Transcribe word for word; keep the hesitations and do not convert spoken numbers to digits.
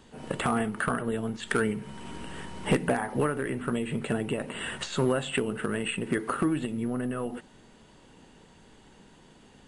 the time currently on screen. Hit back. What other information can I get? Celestial information. If you're cruising, you want to know